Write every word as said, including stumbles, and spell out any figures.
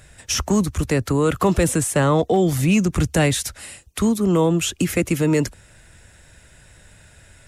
Escudo protetor, compensação, ouvido pretexto, tudo nomes efetivamente